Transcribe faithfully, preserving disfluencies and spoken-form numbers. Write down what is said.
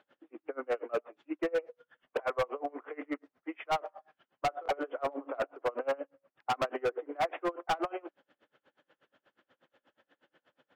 سیستم مغناطیسی که در واقع اون خیلی پیش رفت مسائلش، اما متاسفانه عملیاتی نشد. الان